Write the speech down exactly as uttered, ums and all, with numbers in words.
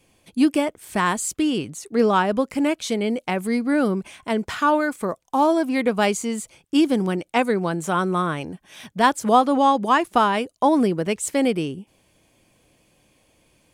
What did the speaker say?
You get fast speeds, reliable connection in every room, and power for all of your devices, even when everyone's online. That's wall-to-wall Wi-Fi only with Xfinity.